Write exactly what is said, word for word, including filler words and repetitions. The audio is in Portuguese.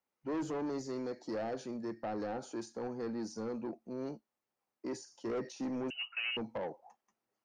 Dois homens em maquiagem de palhaço estão realizando um esquete musical no palco.